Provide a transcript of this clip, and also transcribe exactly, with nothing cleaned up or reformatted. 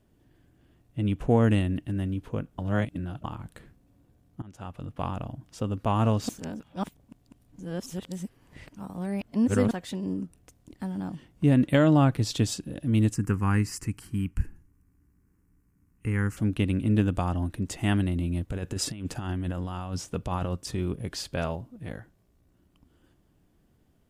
and you pour it in, and then you put a nut lock on top of the bottle. So the bottle's section, I don't know. Yeah, an airlock is just, I mean, it's a device to keep air from getting into the bottle and contaminating it, but at the same time, it allows the bottle to expel air.